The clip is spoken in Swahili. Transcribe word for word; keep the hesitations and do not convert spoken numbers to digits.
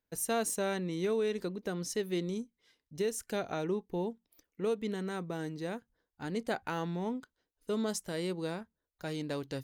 Sasa ni Yoweri Kaguta Museveni, Jessica Alupo, Robina Nabanja, Anita Among, Thomas Tayebwa, Kahinda Utafiti.